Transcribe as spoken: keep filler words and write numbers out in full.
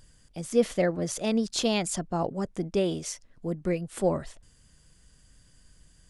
as if there was any chance about what the days would bring forth.